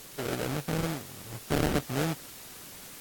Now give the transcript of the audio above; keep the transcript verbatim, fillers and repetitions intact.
مثلا